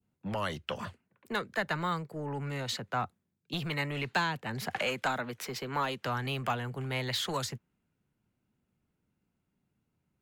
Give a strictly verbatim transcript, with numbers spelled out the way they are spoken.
maitoa? No tätä mä oon kuullut myös, että ihminen ylipäätänsä ei tarvitsisi maitoa niin paljon kuin meille suosittaa.